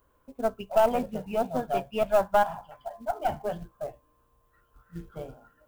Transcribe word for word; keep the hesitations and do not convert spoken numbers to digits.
Tropicales lluviosos de tierras bajas. No me acuerdo. Dice...